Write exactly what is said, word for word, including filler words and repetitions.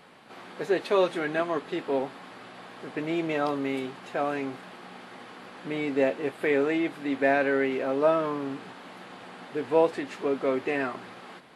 As I told you, a number of people have been emailing me telling me that if they leave the battery alone, the voltage will go down.